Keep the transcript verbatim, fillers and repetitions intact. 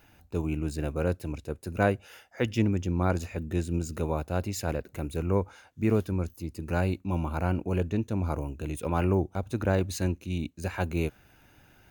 ደው ኢሉ ዝነበረ ትምህርቲ ኣብ ትግራይ ሕጂ ንምጅማር ዝሕግዝ ምዝገባታት ይሳለጥ ከም ዘሎ ቢሮ ትምህርቲ ትግራይ መማህራን ወለድን ተማሃሮን ገሊጾም ኣለዉ። ኣብ ትግራይ ብሰንኪ ዝሓገየ